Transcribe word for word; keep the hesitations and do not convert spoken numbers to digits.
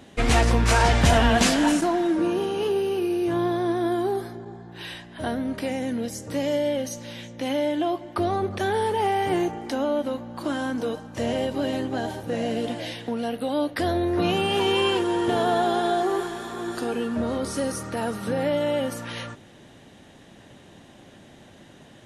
Amigo mío, aunque no estés, te lo contaré todo cuando te vuelva a ver. Un largo camino corrimos esta vez.